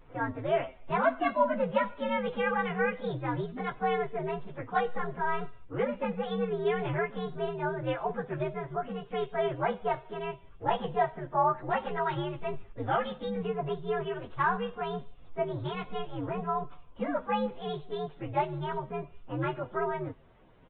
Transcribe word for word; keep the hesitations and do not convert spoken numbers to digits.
John Tavares. Now let's jump over to Jeff Skinner of the Carolina Hurricanes. Now he's been a player that's been mentioned for quite some time. Really since the end of the year, and the Hurricanes made it known that they're open for business, looking to trade players like Jeff Skinner, like a Justin Falk, like a Noah Hanifin. We've already seen them do the big deal here with the Calgary Flames, sending Hanifin and Lindholm to the Flames in exchange for Dougie Hamilton and Michael Furlan.